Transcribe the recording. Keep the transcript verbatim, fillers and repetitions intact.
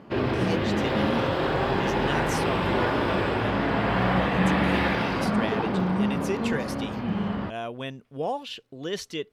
Pitch to him is not so good. It's a strategy, and it's interesting. Uh, when Walsh listed